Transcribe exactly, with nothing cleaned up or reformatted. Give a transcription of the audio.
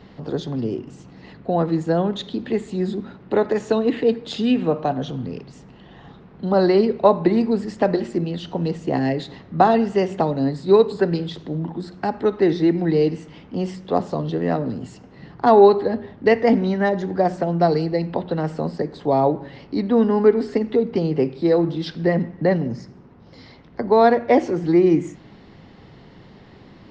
contra as mulheres, com a visão de que é preciso proteção efetiva para as mulheres. Uma lei obriga os estabelecimentos comerciais, bares e restaurantes e outros ambientes públicos a proteger mulheres em situação de violência. A outra determina a divulgação da lei da importunação sexual e do número cento e oitenta, que é o disco de denúncia. Agora, essas leis